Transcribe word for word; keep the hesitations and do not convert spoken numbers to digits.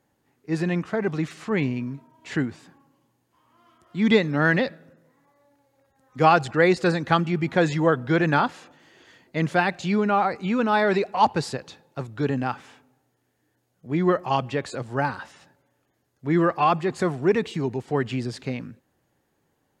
is an incredibly freeing truth. You didn't earn it. God's grace doesn't come to you because you are good enough. In fact, you and I, you and I are the opposite of good enough. We were objects of wrath. We were objects of ridicule before Jesus came.